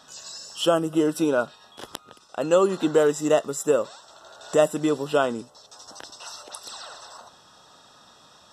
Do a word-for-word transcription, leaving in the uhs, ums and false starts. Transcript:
Shiny Giratina. I know you can barely see that, but still. That's a beautiful shiny.